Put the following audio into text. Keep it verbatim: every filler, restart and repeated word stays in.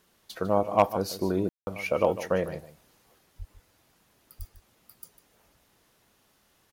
Astronaut Office lead on shuttle training.